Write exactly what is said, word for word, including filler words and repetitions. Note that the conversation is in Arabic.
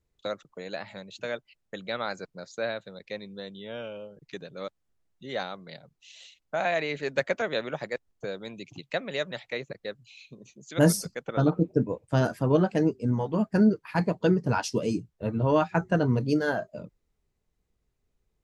نشتغل في الكليه، لا احنا هنشتغل في الجامعه ذات نفسها في مكان ما يا كده، اللي هو ايه يا عم يا عم. فيعني في الدكاتره بيعملوا حاجات من دي كتير. كمل يا ابني حكايتك يا ابني. سيبك من بس الدكاتره فانا اللي... كنت ب... ف... فبقول لك يعني الموضوع كان حاجه بقمه العشوائيه، اللي هو حتى لما جينا